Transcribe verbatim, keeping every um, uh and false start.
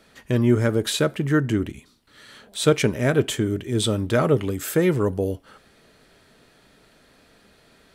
and you have accepted your duty. Such an attitude is undoubtedly favorable